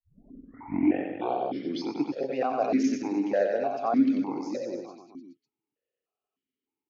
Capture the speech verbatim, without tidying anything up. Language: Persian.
خوبی هم برای استفاده کردن تایم تا بازی بود.